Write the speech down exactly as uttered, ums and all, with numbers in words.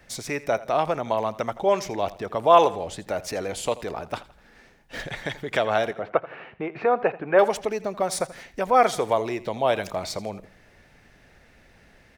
siitä, että Ahvenanmaalla on tämä konsulaatti, joka valvoo sitä, että siellä ei ole sotilaita, mikä on vähän erikoista, niin se on tehty Neuvostoliiton kanssa ja Varsovan liiton maiden kanssa mun